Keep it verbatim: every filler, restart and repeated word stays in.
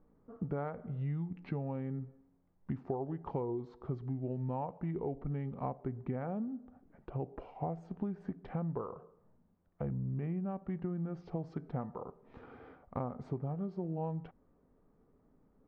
that you join before we close, because we will not be opening up again until possibly September. I may not be doing this till September. Uh, so that is a long time.